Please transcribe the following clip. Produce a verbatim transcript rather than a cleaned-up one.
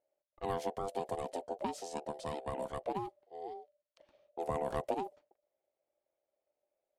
Alors je pense bien qu'on a tout compris, si c'est comme ça, il va le rappeler. Il va le rappeler.